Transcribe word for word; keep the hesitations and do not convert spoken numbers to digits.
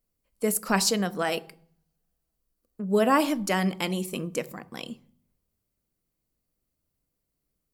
this question of like, would I have done anything differently?